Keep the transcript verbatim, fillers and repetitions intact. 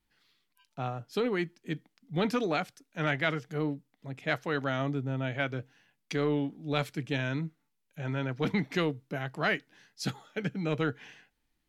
Uh, so anyway, it went to the left, and I got to go like halfway around, and then I had to go left again, and then it wouldn't go back right. So I did another